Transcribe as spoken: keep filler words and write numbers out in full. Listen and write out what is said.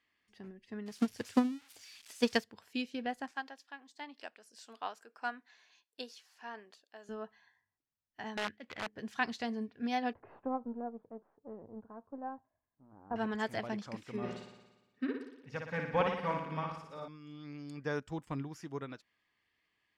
schon mit Feminismus zu tun, dass ich das Buch viel, viel besser fand als Frankenstein. Ich glaube, das ist schon rausgekommen. Ich fand, also ähm, in Frankenstein sind mehr Leute gestorben, glaube ich, als äh, in Dracula. Aber man hat es einfach nicht gefühlt. Hm? Ich habe keinen Bodycount gemacht. Ähm, der Tod von Lucy wurde natürlich